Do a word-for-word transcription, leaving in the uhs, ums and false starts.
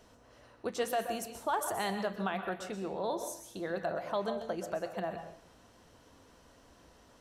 which is that these plus end of microtubules here that are held in place by the kinetic